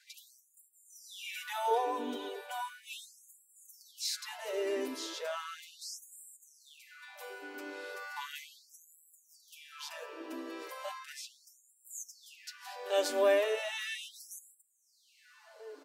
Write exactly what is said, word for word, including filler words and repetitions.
don't know me, still it's just I'm using a visit as well.